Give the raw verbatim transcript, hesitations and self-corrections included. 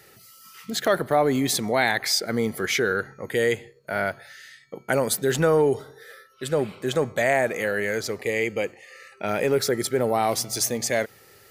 This car could probably use some wax. I mean, for sure. Okay. Uh, I don't. There's no. There's no. There's no bad areas. Okay, but uh, it looks like it's been a while since this thing's had